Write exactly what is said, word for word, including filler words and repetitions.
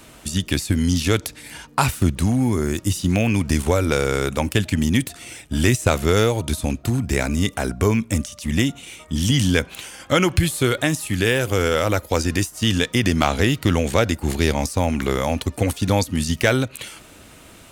La musique se mijote à feu doux et Simon nous dévoile dans quelques minutes les saveurs de son tout dernier album intitulé L'Île. Un opus insulaire à la croisée des styles et des marées que l'on va découvrir ensemble entre confidences musicales